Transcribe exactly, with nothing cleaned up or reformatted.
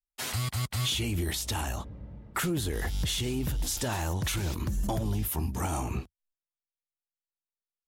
Shave your style. Cruiser Shave Style Trim. Only from Brown.